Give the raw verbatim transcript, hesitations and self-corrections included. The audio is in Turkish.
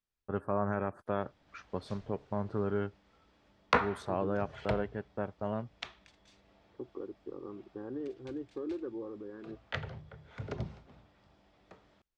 falan her hafta şu basın toplantıları, bu sahada yaptığı hareketler falan. Çok garip bir adam. Yani hani şöyle de bu arada yani